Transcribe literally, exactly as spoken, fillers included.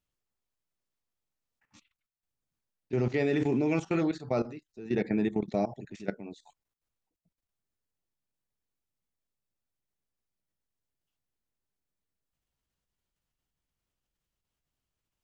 Yo creo que Nelly Furtado, no conozco a Lewis Capaldi, entonces diría que Nelly Furtado, porque sí la conozco.